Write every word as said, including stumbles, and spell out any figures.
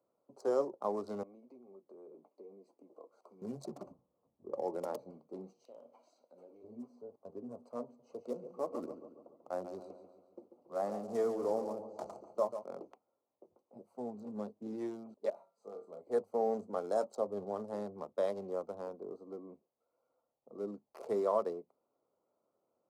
Tell I was in a meeting with the Danish Beatbox community. We're organizing the Danish chants, and that means that I didn't have time to check in properly. I just ran in here with all my stuff and headphones in my ears. Yeah, so it's like headphones, my laptop in one hand, my bag in the other hand. It was a little, a little chaotic.